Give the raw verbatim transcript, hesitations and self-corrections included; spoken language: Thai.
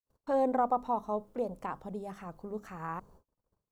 เพิ่นรปภเขาเปลี่ยนกะพอดีอะค่ะคุณลูกค้า